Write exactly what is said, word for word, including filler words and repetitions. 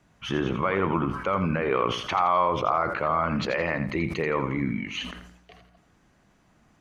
It is available to thumbnails, tiles, icons, and detail views.